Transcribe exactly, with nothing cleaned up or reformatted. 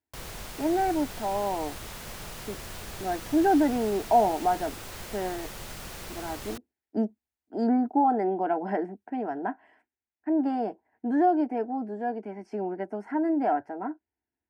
옛날부터 그 뭐야 도저들이 어 맞아. 그 뭐라 하지? 읽 읽어낸 거라고 해야 표현이 맞나? 한 게 누적이 되고 누적이 돼서 지금 우리가 또 사는 데 왔잖아?